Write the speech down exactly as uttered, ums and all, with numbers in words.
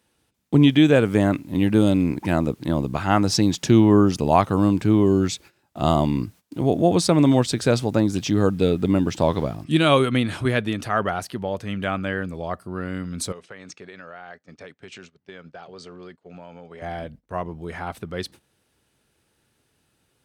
When you do that event and you're doing kind of the, you know, the behind the scenes tours, the locker room tours, um, what, what was some of the more successful things that you heard the, the members talk about? You know, I mean, we had the entire basketball team down there in the locker room, and so fans could interact and take pictures with them. That was a really cool moment. We had probably half the baseball